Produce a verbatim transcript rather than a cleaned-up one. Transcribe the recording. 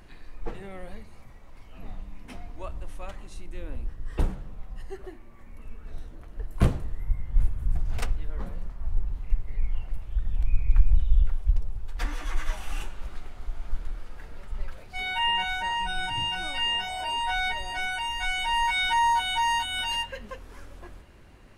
You alright? What the fuck is she doing? You alright?